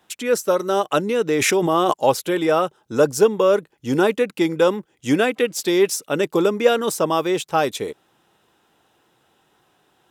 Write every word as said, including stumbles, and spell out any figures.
રાષ્ટ્રીય સ્તરના અન્ય દેશોમાં Australia, Luxembourg, United Kingdom, United states અને કોલંબિયાનો સમાવેશ થાય છે.